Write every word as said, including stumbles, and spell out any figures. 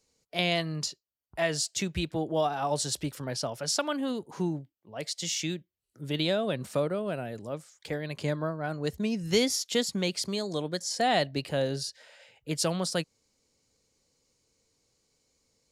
And as two people, well, I'll just speak for myself. As someone who who likes to shoot video and photo, and I love carrying a camera around with me, this just makes me a little bit sad because it's almost like